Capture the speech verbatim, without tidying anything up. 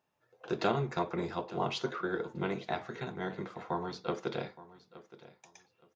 The Dunham Company helped launch the career of many African American performers of the day.